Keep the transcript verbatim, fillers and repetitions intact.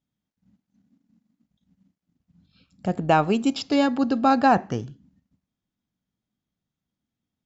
Когда выйдет, что я буду богатой?